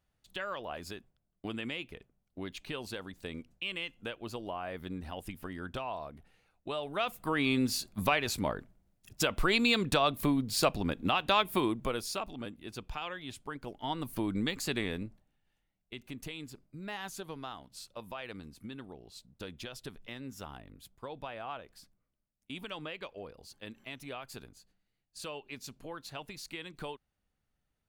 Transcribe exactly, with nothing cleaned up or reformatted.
sterilize it when they make it, which kills everything in it that was alive and healthy for your dog. Well, Rough Greens Vitasmart. It's a premium dog food supplement. Not dog food, but a supplement. It's a powder you sprinkle on the food and mix it in. It contains massive amounts of vitamins, minerals, digestive enzymes, probiotics, even omega oils and antioxidants. So it supports healthy skin and coat.